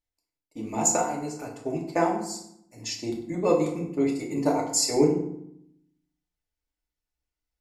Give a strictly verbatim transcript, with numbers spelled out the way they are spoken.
Die Masse eines Atomkerns entsteht überwiegend durch die Interaktion